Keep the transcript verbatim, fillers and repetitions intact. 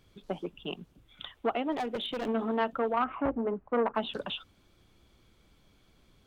المستهلكين. وأيضا أريد أشير أن هناك واحد من كل عشر أشخاص